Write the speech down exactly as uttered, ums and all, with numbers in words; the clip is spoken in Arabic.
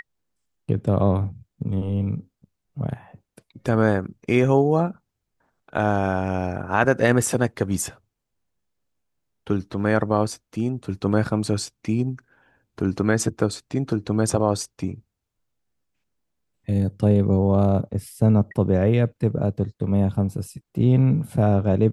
كده اه اتنين واحد. تمام. ايه هو آه عدد ايام السنة الكبيسة؟ تلتمية واربعة وستين، تلتمية وخمسة وستين، تلتمية وستة وستين، تلتمية وسبعة وستين. إيه طيب، هو السنة الطبيعية بتبقى تلتمية وخمسة وستين، فغالبا